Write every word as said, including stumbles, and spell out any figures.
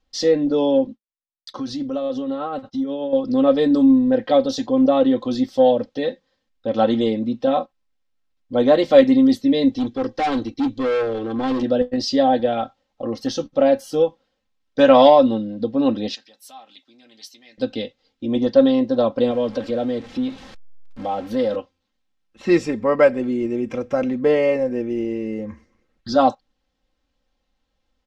essendo così blasonati o non avendo un mercato secondario così forte per la rivendita, magari fai degli investimenti importanti, tipo una maglia di Balenciaga allo stesso prezzo, però non- dopo non riesci a piazzarli, quindi è un investimento che immediatamente dalla prima volta che la metti va a zero. Sì, sì, poi beh, devi, devi trattarli bene, devi... Esatto.